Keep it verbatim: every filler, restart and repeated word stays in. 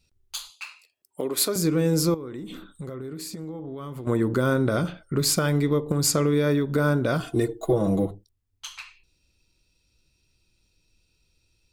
Olusozi lw'Enzooli nga lwe lusinga obuwanvu mu Uganda lusangibwa ku nsalo ya Uganda ne Congo.